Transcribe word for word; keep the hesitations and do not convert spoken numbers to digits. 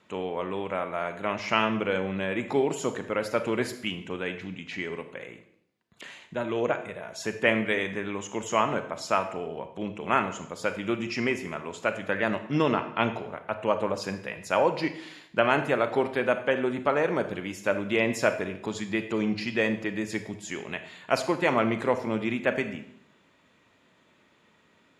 allora la Grande Chambre un ricorso che però è stato respinto dai giudici europei. Da allora, era settembre dello scorso anno, è passato appunto un anno, sono passati dodici mesi, ma lo Stato italiano non ha ancora attuato la sentenza. Oggi, davanti alla Corte d'Appello di Palermo, è prevista l'udienza per il cosiddetto incidente d'esecuzione. Ascoltiamo al microfono di Rita Pedì.